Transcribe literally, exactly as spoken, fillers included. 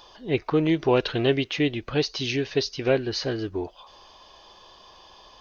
est connu pour être une habituée du prestigieux Festival de Salzbourg.